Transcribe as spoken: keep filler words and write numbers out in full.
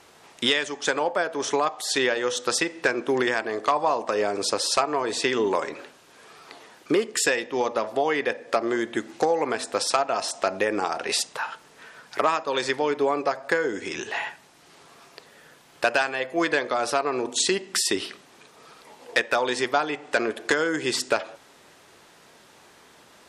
Jeesuksen opetuslapsia, josta sitten tuli hänen kavaltajansa, sanoi silloin: miksei tuota voidetta myyty kolmesta sadasta denaarista? Rahat olisi voitu antaa köyhille. Tätä hän ei kuitenkaan sanonut siksi, että olisi välittänyt köyhistä,